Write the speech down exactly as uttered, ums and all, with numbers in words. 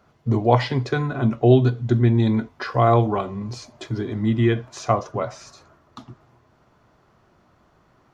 The Washington and Old Dominion Trail runs to the immediate southwest.